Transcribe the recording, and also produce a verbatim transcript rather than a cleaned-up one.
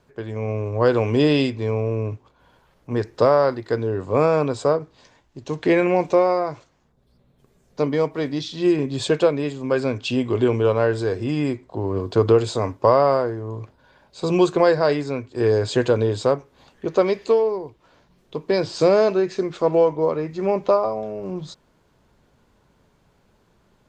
um Iron Maiden, um Metallica, Nirvana, sabe? E tô querendo montar também uma playlist de, de sertanejos mais antigos ali, o Milionários é Rico, o Teodoro Sampaio, essas músicas mais raiz é, sertanejas, sabe? Eu também tô, tô pensando aí que você me falou agora aí de montar uns.